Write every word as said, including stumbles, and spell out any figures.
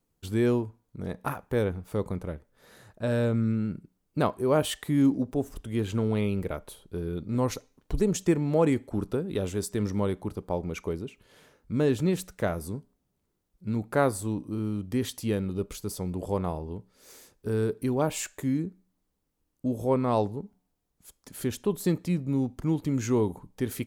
dele, né? Ah, pera, foi ao contrário. Um, não, eu acho que o povo português não é ingrato. Uh, nós podemos ter memória curta, e às vezes temos memória curta para algumas coisas, mas neste caso, no caso uh, deste ano da prestação do Ronaldo, uh, eu acho que o Ronaldo fez todo sentido no penúltimo jogo ter ficado